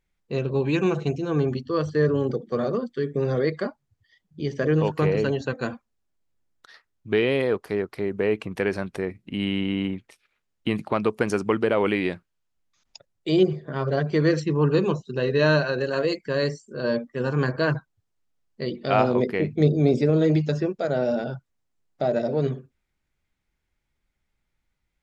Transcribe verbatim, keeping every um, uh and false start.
El gobierno argentino me invitó a hacer un doctorado, estoy con una beca y estaré unos Ok, cuantos años acá. ve, ok, ok, ve, qué interesante. ¿Y, y cuándo pensás volver a Bolivia? Y habrá que ver si volvemos. La idea de la beca es eh, quedarme acá. Ey, ah, Ah, me, ok, me- me hicieron la invitación para, para, bueno,